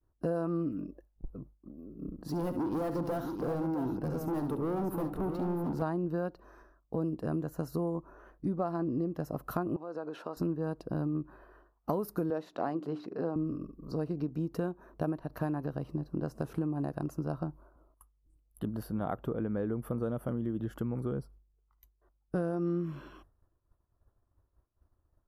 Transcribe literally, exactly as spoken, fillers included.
Ähm, sie hätten eher gedacht, ähm, dass es mehr Drohung von Putin sein wird und ähm, dass das so Überhand nimmt, dass auf Krankenhäuser geschossen wird. Ähm, ausgelöscht eigentlich ähm, solche Gebiete. Damit hat keiner gerechnet und das ist das Schlimme an der ganzen Sache. Gibt es eine aktuelle Meldung von seiner Familie, wie die Stimmung so ist? Ähm,